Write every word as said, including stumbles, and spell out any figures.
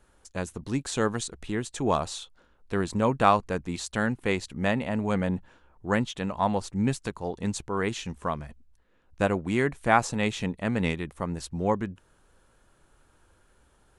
As the bleak service appears to us, there is no doubt that these stern-faced men and women wrenched an almost mystical inspiration from it, that a weird fascination emanated from this morbid